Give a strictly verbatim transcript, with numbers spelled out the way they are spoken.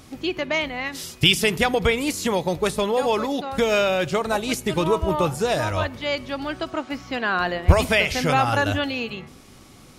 Sentite bene? Ti sentiamo benissimo con questo nuovo questo, look giornalistico due punto zero. Nuovo aggeggio molto professionale. Professional. Sembrava Brangiolini.